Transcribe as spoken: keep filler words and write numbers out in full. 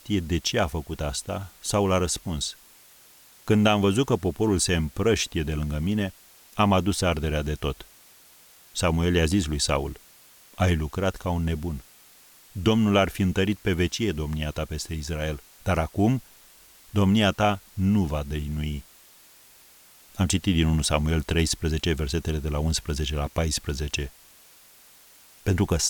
știe de ce a făcut asta, Saul a răspuns: când am văzut că poporul se împrăștie de lângă mine, am adus arderea de tot. Samuel i-a zis lui Saul: ai lucrat ca un nebun. Domnul ar fi întărit pe vecie domnia ta peste Israel, dar acum domnia ta nu va dăinui. Am citit din întâi Samuel treisprezece, versetele de la unsprezece la paisprezece. Pentru că